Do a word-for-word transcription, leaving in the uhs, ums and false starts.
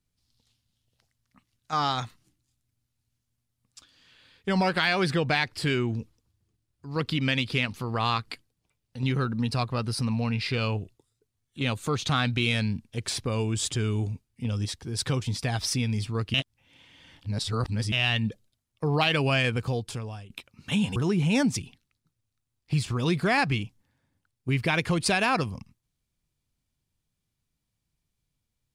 uh, you know, Mark, I always go back to rookie minicamp for Rock, and you heard me talk about this in the morning show. You know, first time being exposed to, you know, these this coaching staff seeing these rookies. And right away, the Colts are like, man, he's really handsy. He's really grabby. We've got to coach that out of him.